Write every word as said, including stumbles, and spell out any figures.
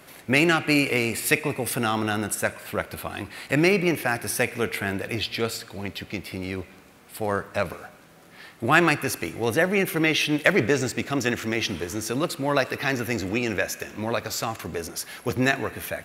may not be a cyclical phenomenon that's self-rectifying. It may be, in fact, a secular trend that is just going to continue forever. Why might this be? Well, as every information, every business becomes an information business, it looks more like the kinds of things we invest in, more like a software business with network effects.